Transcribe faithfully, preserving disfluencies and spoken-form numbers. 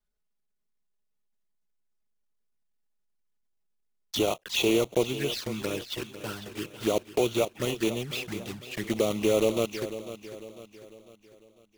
Ya şey yapabilirsin belki. Yani bir yapboz yapmayı denemiş miydin? Çünkü ben bir aralar çok